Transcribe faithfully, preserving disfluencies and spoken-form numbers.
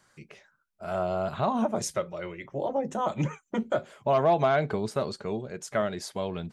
Uh, how have I spent my week? What have I done? Well, I rolled my ankle, so that was cool. It's currently swollen